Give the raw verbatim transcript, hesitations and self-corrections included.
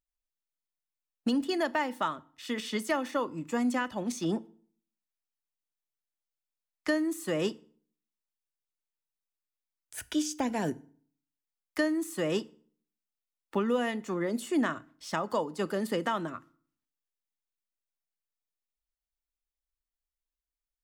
明天的拜访是石教授与专家同行。跟随，付き従う。跟随，不论主人去哪，小狗就跟随到哪。